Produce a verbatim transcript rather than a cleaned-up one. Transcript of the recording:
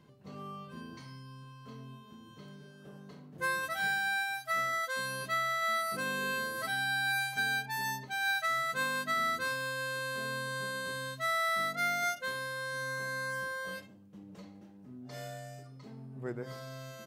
Видих.